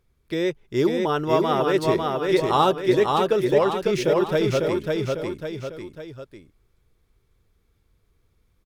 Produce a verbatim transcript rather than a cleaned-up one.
કે એવું માનવામાં આવે છે કે આગ ઇલેક્ટ્રિકલ ફોલ્ટથી શરૂ થઈ હતી.